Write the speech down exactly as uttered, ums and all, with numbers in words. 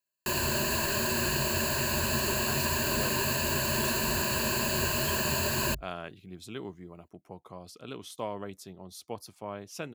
Uh, you can leave us a little review on Apple Podcasts, a little star rating on Spotify, send